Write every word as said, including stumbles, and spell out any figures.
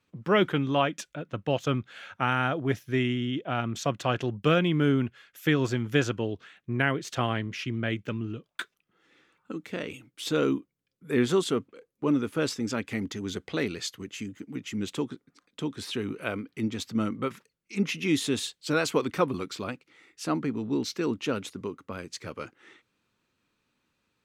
broken light at the bottom uh, with the um, subtitle, Bernie Moon Feels Invisible. Now it's time she made them look. Okay, so there's also one of the first things I came to was a playlist, which you which you must talk talk us through um, in just a moment. But introduce us. So that's what the cover looks like. Some people will still judge the book by its cover.